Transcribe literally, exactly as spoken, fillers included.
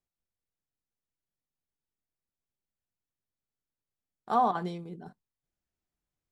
어, 아닙니다.